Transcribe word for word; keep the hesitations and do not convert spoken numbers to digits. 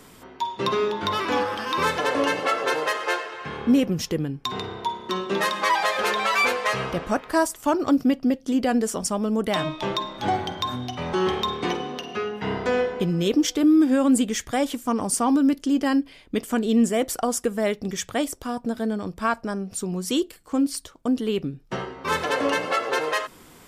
Nebenstimmen. Der Podcast von und mit Mitgliedern des Ensemble Modern. In Nebenstimmen hören Sie Gespräche von Ensemblemitgliedern mit von ihnen selbst ausgewählten Gesprächspartnerinnen und Partnern zu Musik, Kunst und Leben.